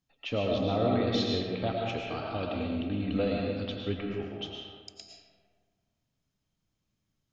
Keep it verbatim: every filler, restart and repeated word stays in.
Charles narrowly escaped capture by hiding in Lee Lane at Bridport.